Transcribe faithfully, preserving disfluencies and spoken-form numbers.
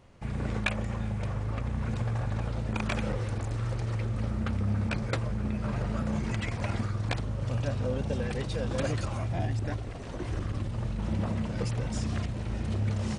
A la derecha, a la derecha. Ahí está. Ahí está.